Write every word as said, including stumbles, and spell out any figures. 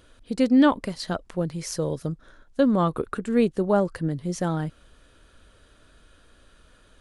He did not get up when he saw them, though Margaret could read the welcome in his eye.